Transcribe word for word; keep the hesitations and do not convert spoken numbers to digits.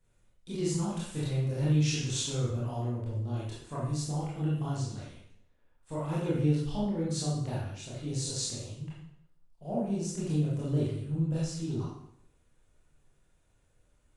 It is not fitting that any should disturb an honourable knight from his thought unadvisedly, for either he is pondering some damage that he has sustained, or he is thinking of the lady whom best he loves.